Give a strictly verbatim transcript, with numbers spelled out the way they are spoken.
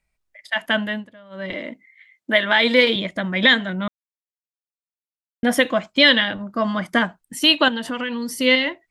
ya están dentro de, del baile y están bailando, ¿no? No se cuestionan cómo está. Sí, cuando yo renuncié,